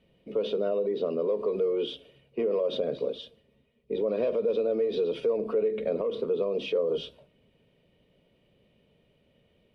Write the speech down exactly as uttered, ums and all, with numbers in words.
Personalities on the local news here in Los Angeles. He's won a half a dozen Emmys as a film critic and host of his own shows.